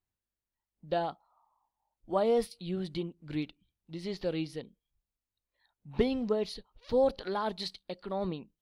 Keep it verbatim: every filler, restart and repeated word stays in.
The wires used in grid. This is the reason. Being world's fourth largest economy,